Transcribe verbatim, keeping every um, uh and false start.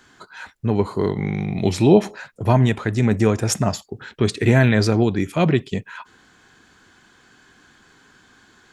новых, м, узлов, вам необходимо делать оснастку. То есть реальные заводы и фабрики